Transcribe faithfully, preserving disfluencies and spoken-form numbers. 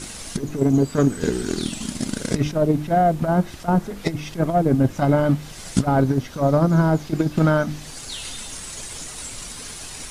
به طور مثال اشاره کرد، بحث بحث اشتغال مثلا ورزشکاران هست که بتونن